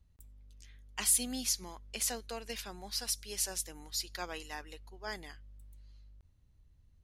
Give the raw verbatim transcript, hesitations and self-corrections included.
Asimismo, es autor de famosas piezas de música bailable cubana.